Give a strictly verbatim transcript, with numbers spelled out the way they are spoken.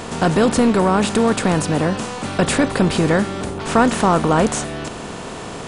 a built-in garage door transmitter, a trip computer, front fog lights,